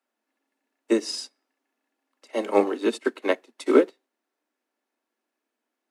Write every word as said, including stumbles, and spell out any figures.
this ten ohm resistor connected to it.